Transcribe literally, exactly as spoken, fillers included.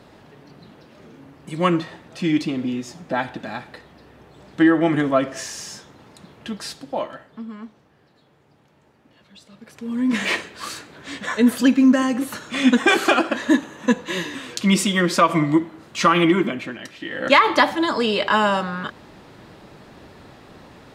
You won two U T M Bs back to back, but you're a woman who likes to explore. Mm-hmm. Never stop exploring. In sleeping bags. Can you see yourself trying a new adventure next year? Yeah, definitely. Um,